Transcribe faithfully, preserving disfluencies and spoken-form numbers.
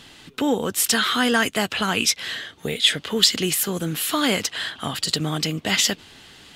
boards to highlight their plight, which reportedly saw them fired after demanding better